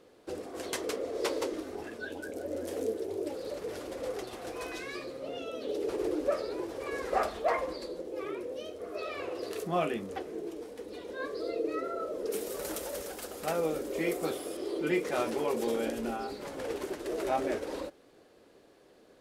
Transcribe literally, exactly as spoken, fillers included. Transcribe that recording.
Molim. Evo Čiko slika golubove na kameru.